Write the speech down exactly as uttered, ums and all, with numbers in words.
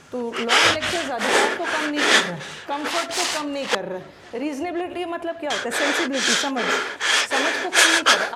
तो long lectures अधिकार को कम नहीं कर रहा है, कंफर्ट को कम नहीं कर रहा है। रीजनेबिलिटी मतलब क्या होता है? सेंसिबिलिटी, समझ, समझ को कम नहीं कर रहा है।